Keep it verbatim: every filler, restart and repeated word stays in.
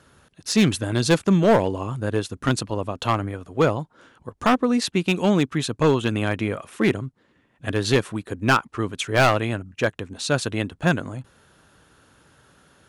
It seems then as if the moral law, that is, the principle of autonomy of the will, were properly speaking only presupposed in the idea of freedom, and as if we could not prove its reality and objective necessity independently.